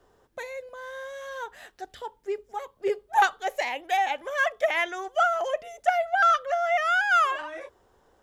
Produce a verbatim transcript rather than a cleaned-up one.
เป้งมากกระทบวิบวับวิบวับกับแสงแดดมากแกรู้เปล่าดีใจมากเลยอ่ะ